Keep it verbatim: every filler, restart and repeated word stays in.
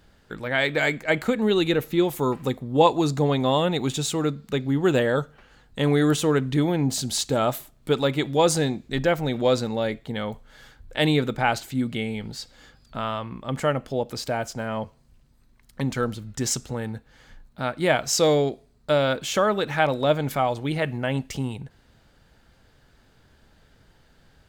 Like I, I I couldn't really get a feel for like what was going on. It was just sort of like we were there and we were sort of doing some stuff, but like it wasn't, it definitely wasn't like, you know, any of the past few games. Um, I'm trying to pull up the stats now in terms of discipline. Uh, yeah, so uh, Charlotte had eleven fouls. We had nineteen.